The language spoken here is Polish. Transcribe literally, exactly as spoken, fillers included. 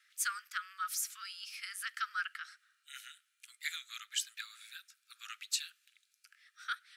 co on tam ma w swoich zakamarkach. Mhm. Jak długo robisz ten biały wywiad? Albo robicie? Aha.